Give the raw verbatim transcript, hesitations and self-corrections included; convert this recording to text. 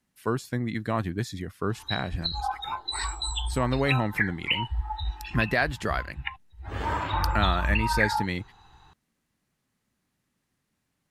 first thing that you've gone to. This is your first patch. And I'm just like, oh, wow. So on the way home from the meeting, my dad's driving. Uh, and he says to me,